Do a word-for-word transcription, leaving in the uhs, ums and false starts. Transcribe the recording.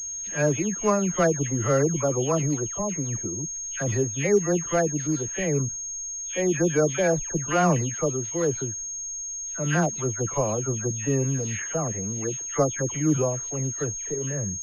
As each one tried to be heard by the one he was talking to, and his neighbor tried to do the same, they did their best to drown each other's voices, and that was the cause of the din and shouting which struck McLeod when he first came in.